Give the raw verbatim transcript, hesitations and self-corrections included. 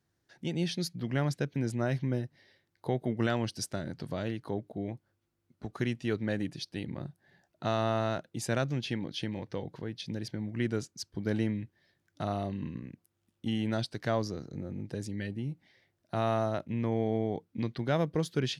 Ние, ние всъщност до голяма степен не знаехме колко голямо ще стане това и колко покритие от медиите ще има. А, и се радвам, че има, че има толкова и че нали, сме могли да споделим ам, и нашата кауза на, на тези медии. А, но, но тогава просто реших